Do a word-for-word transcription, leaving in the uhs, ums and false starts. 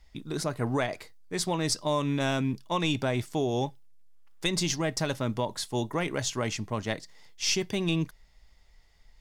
It looks like a wreck. This one is on um, on eBay for vintage red telephone box for great restoration project. Shipping in...